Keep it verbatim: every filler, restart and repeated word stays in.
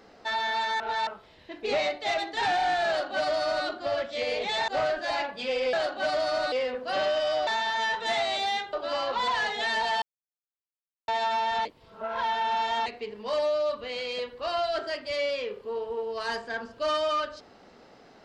Петем дубом кучея, козак дебом, ковем коваля. Підмовив козак дівку, а сам скоч.